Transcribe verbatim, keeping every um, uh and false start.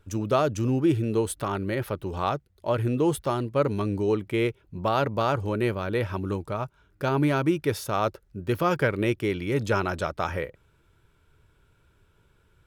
جودا جنوبی ہندوستان میں فتوحات اور ہندوستان پر منگول کے بار بار ہونے والے حملوں کا کامیابی کے ساتھ دفاع کرنے کے لیے جانا جاتا ہے۔